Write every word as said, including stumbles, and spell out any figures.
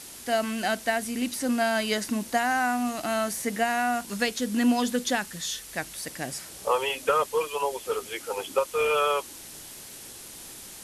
тази липса на яснота сега вече не можеш да чакаш, както се казва? Ами да, бързо много се развиха нещата.